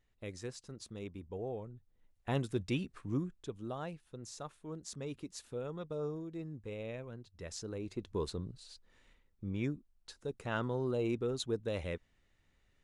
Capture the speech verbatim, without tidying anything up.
Existence may be born, and the deep root of life and sufferance make its firm abode in bare and desolated bosoms. Mute the camel labours with their heavy